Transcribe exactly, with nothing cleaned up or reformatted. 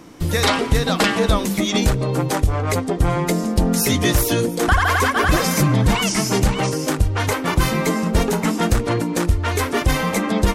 Get down, get down, get down, Fili. See this too.